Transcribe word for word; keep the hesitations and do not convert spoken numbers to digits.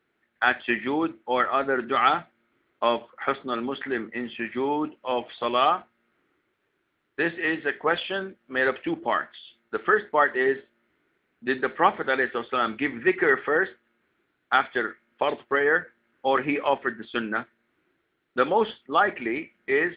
at sujood or other dua of Husn al-Muslim in sujood of salah? This is a question made of two parts. The first part is, did the Prophet ﷺ give dhikr first after fard prayer, or he offered the sunnah? The most likely is